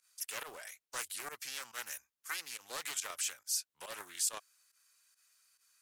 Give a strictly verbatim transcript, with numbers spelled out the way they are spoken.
Getaway, like European linen, premium luggage options, buttery soft.